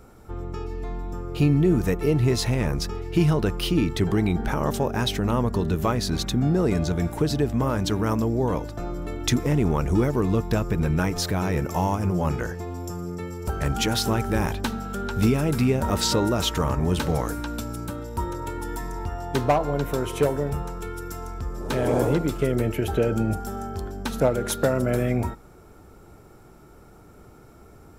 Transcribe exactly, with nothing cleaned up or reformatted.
He knew that in his hands, he held a key to bringing powerful astronomical devices to millions of inquisitive minds around the world, to anyone who ever looked up in the night sky in awe and wonder. And just like that, the idea of Celestron was born. He bought one for his children, and he became interested and started experimenting.